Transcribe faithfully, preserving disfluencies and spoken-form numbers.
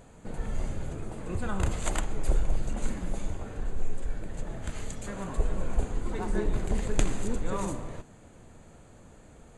괜찮아. 세 번. 세 번. 세 번.